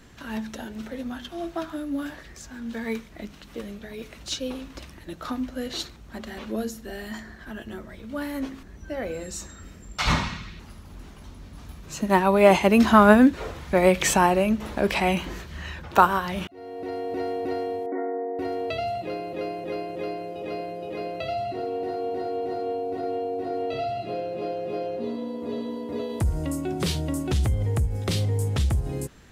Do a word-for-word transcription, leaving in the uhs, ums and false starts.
I've done pretty much all of my homework, so I'm very feeling very achieved and accomplished. My dad was there. I don't know where he went. There he is. So now we are heading home. Very exciting. Okay, bye.